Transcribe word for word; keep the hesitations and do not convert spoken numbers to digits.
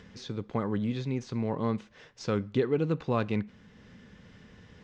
to the point where you just need some more oomph. So get rid of the plugin.